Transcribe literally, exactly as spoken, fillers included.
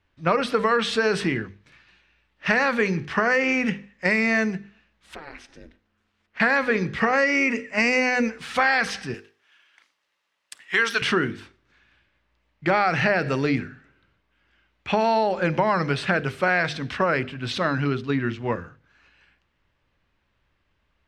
Notice the verse says here, having prayed and fasted. Having prayed and fasted. Here's the truth. God had the leader. Paul and Barnabas had to fast and pray to discern who his leaders were.